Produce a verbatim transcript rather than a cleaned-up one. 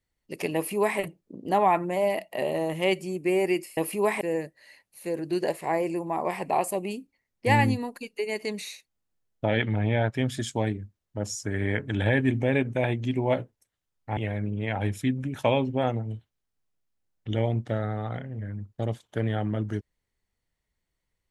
لكن لو في واحد نوعا ما آه، هادي بارد، لو في واحد آه، في ردود افعاله مع واحد عصبي، يعني مم. ممكن الدنيا تمشي. طيب ما هي هتمشي شوية، بس آه، الهادي البارد ده هيجيله وقت يعني هيفيد بيه خلاص بقى. أنا لو أنت يعني الطرف التاني عمال